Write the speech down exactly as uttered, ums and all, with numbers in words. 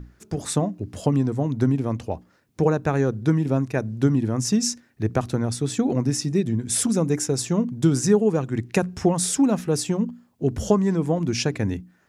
pour cent au premier novembre deux mille vingt-trois. Pour la période deux mille vingt-quatre deux mille vingt-six, les partenaires sociaux ont décidé d'une sous-indexation de zéro virgule quatre points sous l'inflation au premier novembre de chaque année.